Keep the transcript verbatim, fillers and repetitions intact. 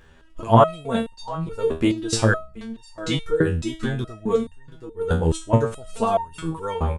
But on he went, on without being disheartened, deeper and deeper into the wood, where the most wonderful flowers were growing.